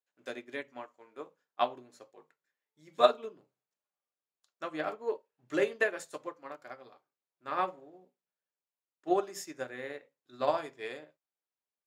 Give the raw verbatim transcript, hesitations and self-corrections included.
ಅಂತ ರಿಗ್ರೆಟ್ ಮಾಡ್ಕೊಂಡು ಅವ್ರಿಗೂ ಸಪೋರ್ಟ್. ಇವಾಗ್ಲೂ ನಾವು ಯಾರಿಗೂ ಬ್ಲೈಂಡ್ ಆಗಿ ಅಷ್ಟು ಸಪೋರ್ಟ್ ಮಾಡಕ್ ಆಗಲ್ಲ. ನಾವು ಪೊಲೀಸ್ ಇದಾರೆ, ಲಾ ಇದೆ,